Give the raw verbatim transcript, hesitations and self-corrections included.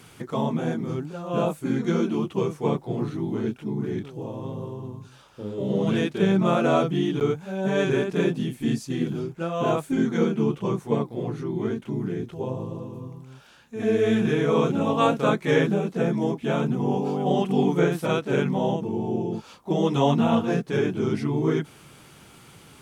Et quand même la fugue d'autrefois qu'on jouait tous les trois. On était malhabile, elle était difficile, la fugue d'autrefois qu'on jouait tous les trois. Éléonore attaquait le thème au piano, on trouvait ça tellement beau qu'on en arrêtait de jouer.